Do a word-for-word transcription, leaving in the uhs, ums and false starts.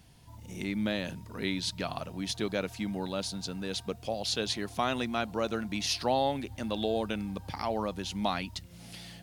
Amen. Praise God. We still got a few more lessons in this, but Paul says here, finally, my brethren, be strong in the Lord and in the power of his might.